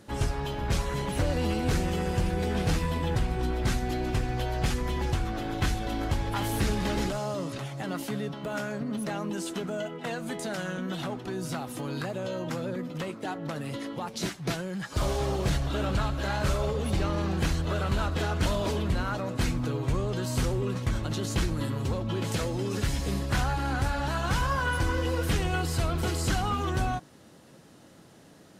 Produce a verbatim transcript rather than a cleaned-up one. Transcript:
I feel it burn down this river every turn. Hope is our four-letter word. Make that money, watch it burn. Old, but I'm not that old. Young, but I'm not that bold. And I don't think the world is sold. I'm just doing what we're told. And I